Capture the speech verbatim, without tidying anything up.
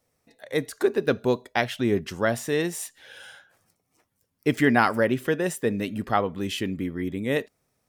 it's good that the book actually addresses, if you're not ready for this, then that you probably shouldn't be reading it.